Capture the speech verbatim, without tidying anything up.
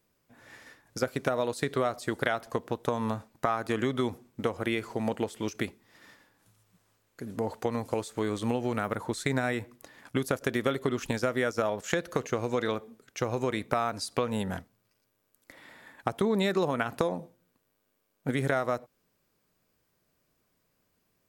zachytávalo situáciu krátko po tom páde ľudu do hriechu modloslužby. Keď Boh ponúkol svoju zmluvu na vrchu Sinaj, ľud sa vtedy veľkodušne zaviazal, všetko, čo, hovoril, čo hovorí Pán, splníme. A tu niedlho na to vyhráva